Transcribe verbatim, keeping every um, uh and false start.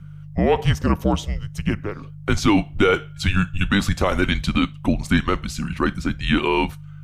Milwaukee's going to force them to get better. And so that, so you're you're basically tying that into the Golden State Memphis series, right? This idea of